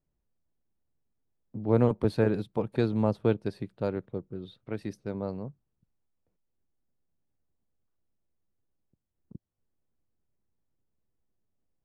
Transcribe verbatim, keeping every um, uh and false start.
Bueno, pues er- es porque es más fuerte, sí, claro, el cuerpo es- resiste más, ¿no?